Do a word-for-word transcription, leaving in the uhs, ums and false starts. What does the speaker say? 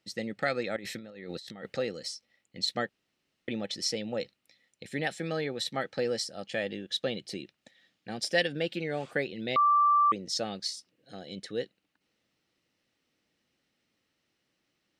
then you're probably already familiar with Smart Playlists, and Smart pretty much the same way. If you're not familiar with Smart Playlists, I'll try to explain it to you. Now, instead of making your own crate and manually putting the songs uh, into it,